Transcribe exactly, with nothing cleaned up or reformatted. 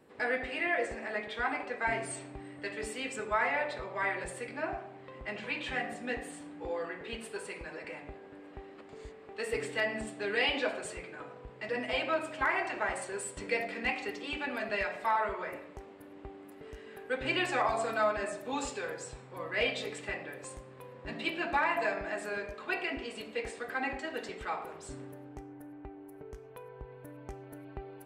A repeater is an electronic device that receives a wired or wireless signal and retransmits or repeats the signal again. This extends the range of the signal and enables client devices to get connected even when they are far away. Repeaters are also known as boosters or range extenders, and people buy them as a quick and easy fix for connectivity problems.